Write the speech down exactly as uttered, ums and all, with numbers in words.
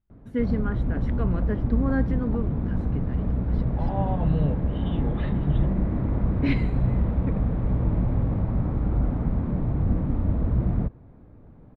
達成しました。しかも私友達の分も助けたりとかしました。ああ、もういいよ。